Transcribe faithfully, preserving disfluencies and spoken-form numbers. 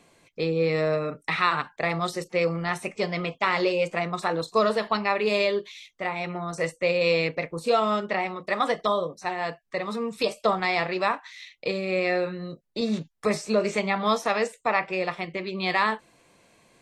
Eh, ajá, traemos este, una sección de metales, traemos a los coros de Juan Gabriel, traemos este, percusión, traemos, traemos de todo, o sea, tenemos un fiestón ahí arriba eh, y pues lo diseñamos, ¿sabes? Para que la gente viniera